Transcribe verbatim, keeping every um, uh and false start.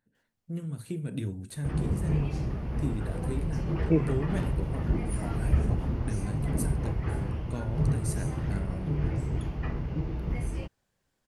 Nhưng mà khi mà điều tra kỹ ra thì đã thấy là bố mẹ của họ ở Hải Phòng đều là những gia tộc có tài sản, à,